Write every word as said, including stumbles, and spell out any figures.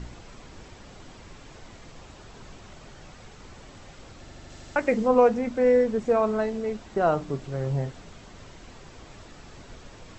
हाँ, टेक्नोलॉजी पे जैसे ऑनलाइन में क्या सोच रहे हैं?